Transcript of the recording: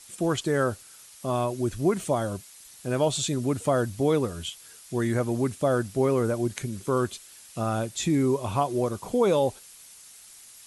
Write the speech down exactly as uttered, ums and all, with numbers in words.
forced air uh, with wood fire, and I've also seen wood-fired boilers where you have a wood-fired boiler that would convert uh, to a hot water coil.